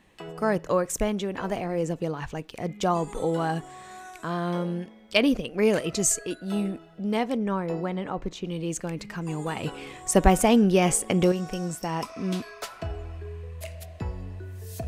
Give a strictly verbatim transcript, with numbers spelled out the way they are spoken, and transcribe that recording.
growth or expand you in other areas of your life, like a job or um, anything really. Just it, you never know when an opportunity is going to come your way. So by saying yes and doing things that mm,